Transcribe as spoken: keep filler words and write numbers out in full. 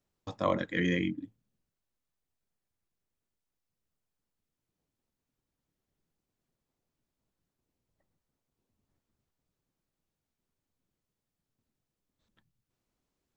hasta ahora que vi de Ghibli.